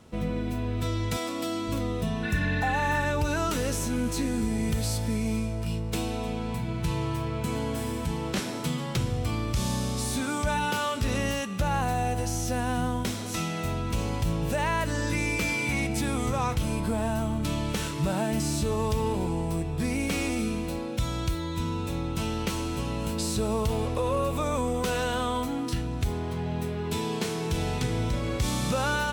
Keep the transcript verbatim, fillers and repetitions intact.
I will listen to you speak. Surrounded by the sounds that lead to rocky ground, my soul would be so overwhelmed. But